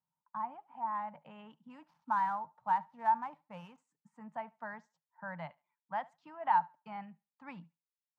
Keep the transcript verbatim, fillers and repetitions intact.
I have had a huge smile plastered on my face since I first heard it. Let's cue it up in three,